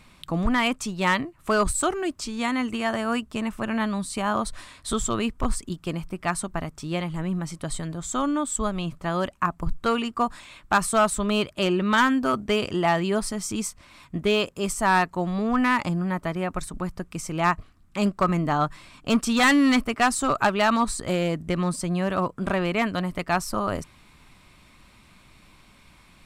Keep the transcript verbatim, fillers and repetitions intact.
comuna de Chillán. Fue Osorno y Chillán el día de hoy quienes fueron anunciados sus obispos, y que en este caso para Chillán es la misma situación de Osorno. Su administrador apostólico pasó a asumir el mando de la diócesis de esa comuna en una tarea, por supuesto, que se le ha encomendado. En Chillán, en este caso, hablamos eh, de Monseñor, o reverendo en este caso, es